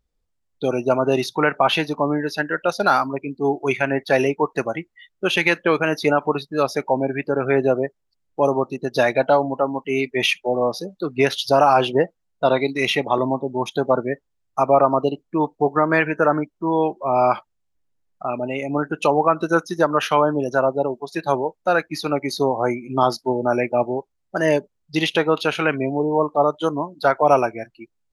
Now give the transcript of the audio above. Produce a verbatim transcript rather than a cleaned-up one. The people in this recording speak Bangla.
তোর এই যে আমাদের স্কুলের পাশে যে কমিউনিটি সেন্টারটা আছে না, আমরা কিন্তু ওইখানে চাইলেই করতে পারি। তো সেক্ষেত্রে ওখানে চেনা পরিস্থিতি আছে, কমের ভিতরে হয়ে যাবে। পরবর্তীতে জায়গাটাও মোটামুটি বেশ বড় আছে, তো গেস্ট যারা আসবে তারা কিন্তু এসে ভালো মতো বসতে পারবে। আবার আমাদের একটু প্রোগ্রামের ভিতর আমি একটু আহ আহ, মানে এমন একটু চমক আনতে চাচ্ছি যে আমরা সবাই মিলে যারা যারা উপস্থিত হব তারা কিছু না কিছু হয় নাচবো নালে গাবো, মানে জিনিসটাকে হচ্ছে আসলে মেমোরেবল করার জন্য যা করা লাগে আর কি।